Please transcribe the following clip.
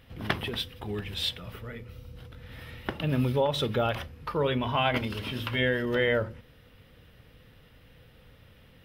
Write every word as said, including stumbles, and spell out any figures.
Just gorgeous stuff, right? And then we've also got curly mahogany, which is very rare.